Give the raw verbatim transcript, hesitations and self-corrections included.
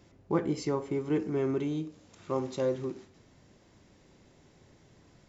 What is your favourite memory from childhood?